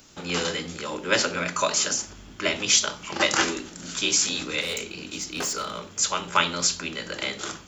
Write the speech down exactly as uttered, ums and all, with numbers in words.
year then your the rest of your record is just blemished compared to J C where it's it's it's one final sprint at the end